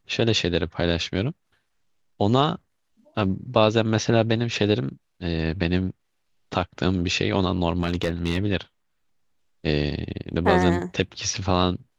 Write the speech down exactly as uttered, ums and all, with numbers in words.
Şöyle şeyleri paylaşmıyorum. Ona e, bazen mesela benim şeylerim e, benim taktığım bir şey ona normal gelmeyebilir. E, ve bazen He. tepkisi falan